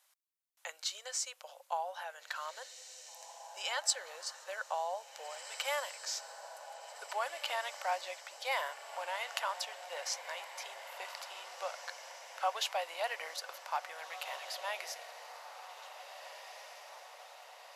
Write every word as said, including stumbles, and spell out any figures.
and Gina Seipel all have in common? The answer is they're all boy mechanics. The Boy Mechanic project began when I encountered this nineteen fifteen book, published by the editors of Popular Mechanics magazine.